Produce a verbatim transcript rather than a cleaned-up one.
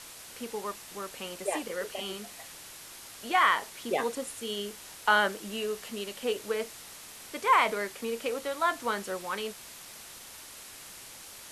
people were, were paying to yeah, see. They were paying, yeah, people yeah. to see um, you communicate with the dead or communicate with their loved ones or wanting